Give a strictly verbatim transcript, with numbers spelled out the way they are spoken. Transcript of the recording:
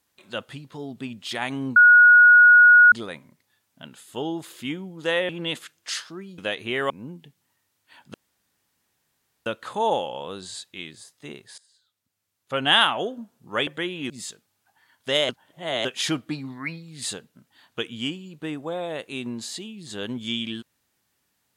the people be jangling, and full few therein if tree that here on. The cause is this. For now, reason, there that should be reason, but ye beware in season, ye